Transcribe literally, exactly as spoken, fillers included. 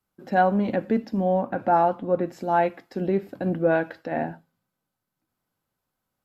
tell me a bit more about what it's like to live and work there.